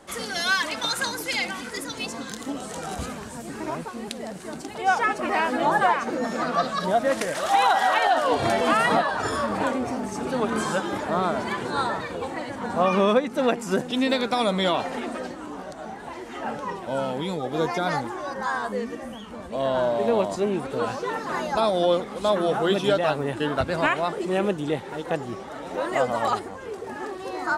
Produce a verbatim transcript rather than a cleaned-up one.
这个你冇收血，然后再收冰球。要上去啊！你要下去。哎呦哎呦哎呦！这么直啊！哦，这么直。今天那个到了没有？哦，因为我不在家里。哦。今天我侄女不到。那我那我回去要打给你打电话好吗？没那么地嘞，还赶地。有两个。好。